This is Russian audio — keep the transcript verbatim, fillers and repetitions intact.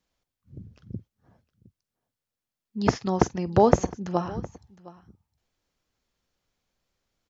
несносный босс два